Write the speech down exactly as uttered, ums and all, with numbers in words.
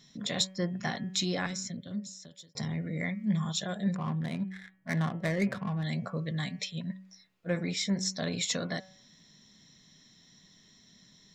suggested that G I symptoms such as diarrhea, nausea, and vomiting are not very common in COVID nineteen, but a recent study showed that